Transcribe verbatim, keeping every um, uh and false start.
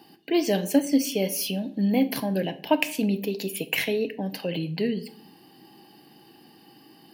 Plusieurs associations naîtront de la proximité qui s'est créée entre les deux.